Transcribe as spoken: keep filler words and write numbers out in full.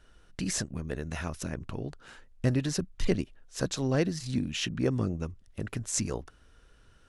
decent women in the house, I am told, and it is a pity such a light as you should be among them, and concealed."